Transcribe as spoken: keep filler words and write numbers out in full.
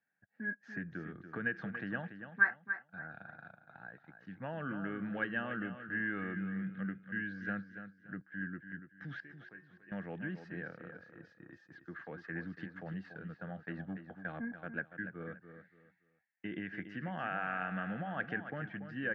c'est de connaître son client. Ouais, ouais. Euh, effectivement, le moyen le plus, euh, le plus, in, le plus, le plus poussé aujourd'hui, c'est, euh, c'est, c'est ce que c'est les outils que fournissent notamment Facebook pour faire, pour faire de la pub. Euh, et, et effectivement, à, à un moment, à quel point tu te dis